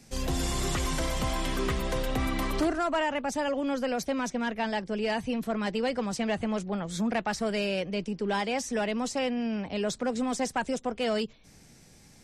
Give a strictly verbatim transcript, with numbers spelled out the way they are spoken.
Turno para repasar algunos de los temas que marcan la actualidad informativa y como siempre hacemos bueno, pues un repaso de, de titulares. Lo haremos en, en los próximos espacios porque hoy